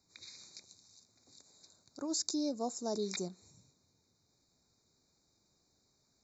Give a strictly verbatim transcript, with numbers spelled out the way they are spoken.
русские во флориде